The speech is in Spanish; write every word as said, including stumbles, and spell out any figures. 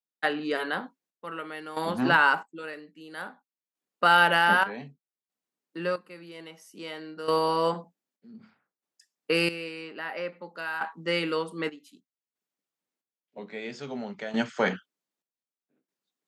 italiana, por lo menos uh-huh. la florentina, para okay. lo que viene siendo eh, la época de los Medici. Ok, ¿eso como en qué año fue?